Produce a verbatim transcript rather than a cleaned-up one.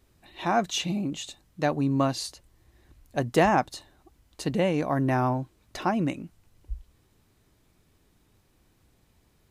have changed that we must adapt today are now timing.